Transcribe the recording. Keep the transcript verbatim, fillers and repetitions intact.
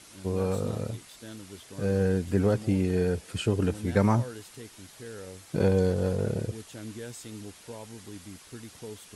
ودلوقتي في شغل في الجامعة.